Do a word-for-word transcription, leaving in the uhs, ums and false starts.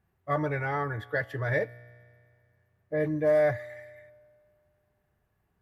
umming and ahhing and scratching my head. And uh,